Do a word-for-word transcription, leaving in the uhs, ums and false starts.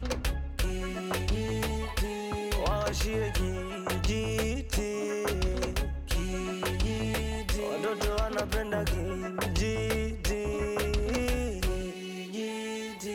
Washie kijiti, kijiti. Watoto wanapenda kijiti.